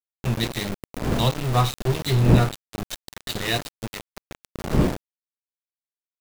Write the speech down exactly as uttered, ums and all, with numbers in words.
mit dem Nonnenwach ungehindert und geklärt